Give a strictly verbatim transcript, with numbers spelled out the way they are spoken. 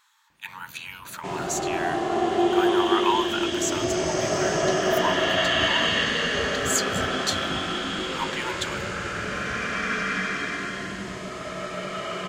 In review from last year, going over all of the episodes and what we learned before we continue on into season two. Hope you enjoy it.